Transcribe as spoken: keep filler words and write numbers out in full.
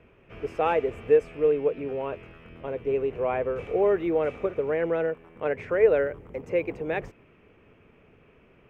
decide, is this really what you want on a daily driver, or do you want to put the Ram Runner on a trailer and take it to Mexico?